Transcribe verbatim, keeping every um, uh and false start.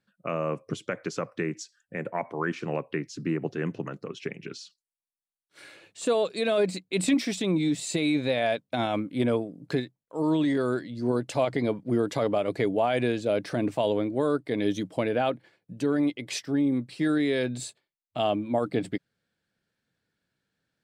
of prospectus updates and operational updates to be able to implement those changes. So, you know, it's it's interesting you say that, um, you know, because earlier you were talking, we were talking about, okay, why does uh, trend following work? And as you pointed out, during extreme periods, um, markets become